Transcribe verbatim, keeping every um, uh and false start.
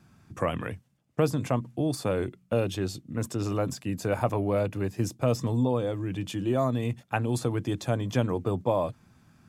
primary. President Trump also urges Mister Zelensky to have a word with his personal lawyer, Rudy Giuliani, and also with the Attorney General, Bill Barr.